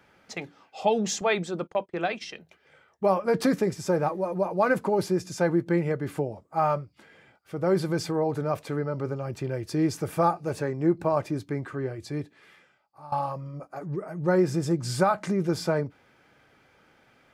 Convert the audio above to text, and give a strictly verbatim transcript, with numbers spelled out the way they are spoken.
whole swathes of the population? Well, there are two things to say that. One, of course, is to say we've been here before. Um, for those of us who are old enough to remember the nineteen eighties, the fact that a new party has been created um, raises exactly the same